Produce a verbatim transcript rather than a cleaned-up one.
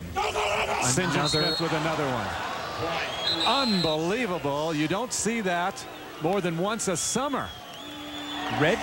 St. John Smith with another one. Unbelievable. You don't see that more than once a summer. Red